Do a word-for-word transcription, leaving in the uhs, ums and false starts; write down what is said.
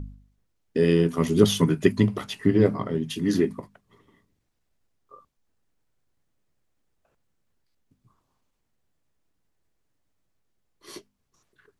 Et enfin, je veux dire, ce sont des techniques particulières à utiliser, quoi.